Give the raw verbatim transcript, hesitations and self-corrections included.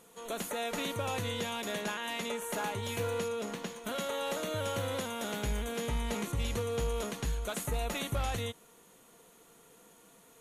Cause everybody on the line is Sairo. Mm, Skibo. Cause everybody